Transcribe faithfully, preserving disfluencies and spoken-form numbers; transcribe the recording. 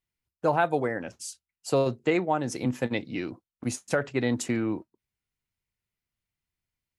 they'll have awareness. So day one is infinite you. We start to get into